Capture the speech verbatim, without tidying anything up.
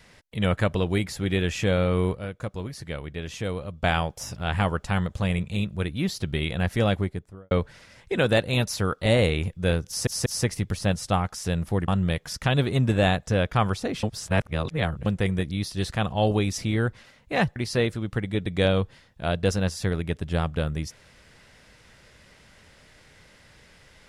You know, a couple of weeks we did a show, a couple of weeks ago, we did a show about uh, how retirement planning ain't what it used to be. And I feel like we could throw, you know, that answer A, the sixty percent stocks and forty bond mix, kind of into that uh, conversation. That, yeah, one thing that you used to just kind of always hear, yeah, pretty safe, it'll be pretty good to go, uh, doesn't necessarily get the job done these